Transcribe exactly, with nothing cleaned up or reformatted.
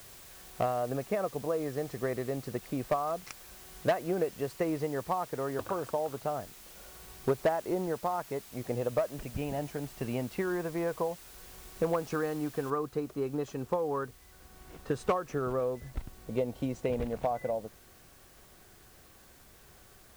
uh, the mechanical blade is integrated into the key fob. That unit just stays in your pocket or your purse all the time. With that in your pocket, you can hit a button to gain entrance to the interior of the vehicle, and once you're in, you can rotate the ignition forward to start your Rogue. Again, keys staying in your pocket all the time.